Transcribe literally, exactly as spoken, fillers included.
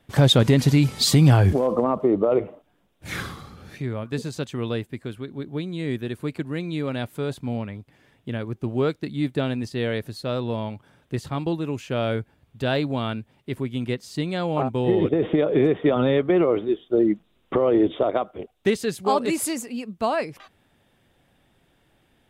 Coast Identity, Singo. Welcome up here, buddy. Phew, this is such a relief because we, we, we knew that if we could ring you on our first morning, you know, with the work that you've done in this area for so long, this humble little show, day one, if we can get Singo on uh, board. Is this, the, is this the on-air bit or is this the pro you suck up bit? This is, well, oh, this is both.